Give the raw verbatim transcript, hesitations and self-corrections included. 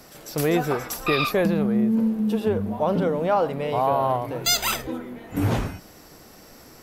什么意思？点雀是什么意思？就是王者荣耀里面一个、哦、对。